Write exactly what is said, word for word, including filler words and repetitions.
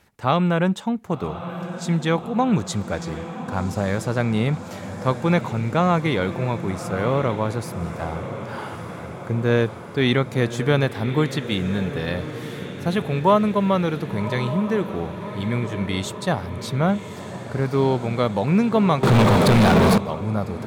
다음 날은 청포도, 심지어 꼬막 무침까지. 감사해요 사장님. 덕분에 건강하게 열공하고 있어요 라고 하셨습니다. 근데 또 이렇게 주변에 단골집이 있는데 사실 공부하는 것만으로도 굉장히 힘들고 임용 준비 쉽지 않지만 그래도 뭔가 먹는 것만큼은 걱정이 안 돼서 너무나도